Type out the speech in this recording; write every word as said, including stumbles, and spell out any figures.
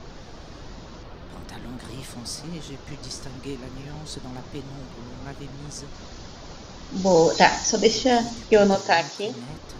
Pantalon gris foncé, j'ai pu distinguer la nuance dans la pénombre où l'on l'avait mise. Boh, cioè, so deixa eu anotar aqui.